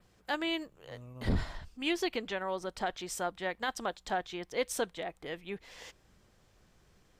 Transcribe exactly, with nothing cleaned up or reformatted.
I mean, I music in general is a touchy subject. Not so much touchy, it's it's subjective. You